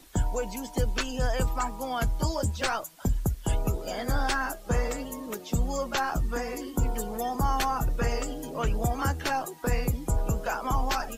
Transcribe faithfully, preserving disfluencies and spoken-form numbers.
Would you still be here if I'm going through a drought? You in a hot, babe. What you about, babe? You just want my heart, babe. Or you want my clout, babe. You got my heart.